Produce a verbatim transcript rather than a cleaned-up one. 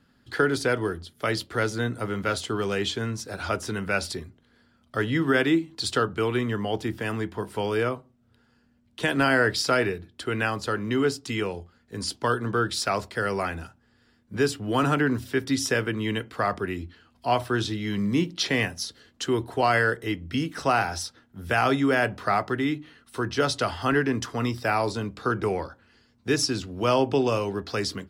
Curtis Edwards, Vice President of Investor Relations at Hudson Investing. Are you ready to start building your multifamily portfolio? Kent and I are excited to announce our newest deal in Spartanburg, South Carolina. This one hundred fifty-seven unit property offers a unique chance to acquire a B-class value-add property for just one hundred twenty thousand dollars per door. This is well below replacement